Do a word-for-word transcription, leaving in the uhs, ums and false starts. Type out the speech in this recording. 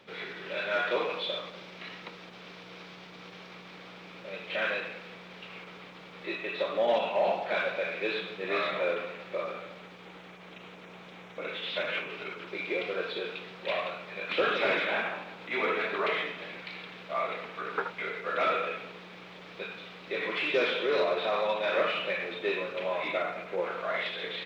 And I told him so. And kind of, it, it's a long haul kind of thing. It isn't, it isn't a, uh, but it's essential to do. Big deal, but it's a, well, and it certainly is now. You would have the Russian thing, uh, for, for another thing. But, yeah, which he doesn't realize how long that Russian thing was diddling along back and forth. Christ sakes.